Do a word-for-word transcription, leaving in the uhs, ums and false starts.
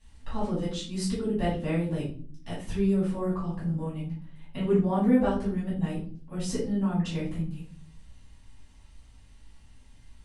Pavlovich used to go to bed very late, at three or four o'clock in the morning, and would wander about the room at night or sit in an armchair thinking.